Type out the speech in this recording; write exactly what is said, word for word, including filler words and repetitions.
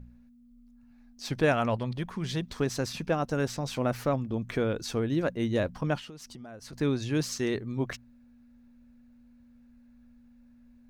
Super, alors donc du coup j'ai trouvé ça super intéressant sur la forme, donc euh, sur le livre, et il y a la première chose qui m'a sauté aux yeux, c'est mot-clé.